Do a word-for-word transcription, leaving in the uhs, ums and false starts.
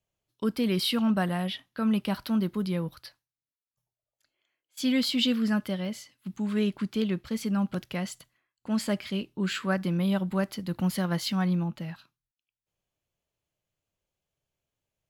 ôtez les suremballages, comme les cartons des pots de yaourt. Si le sujet vous intéresse, vous pouvez écouter le précédent podcast consacré au choix des meilleures boîtes de conservation alimentaire.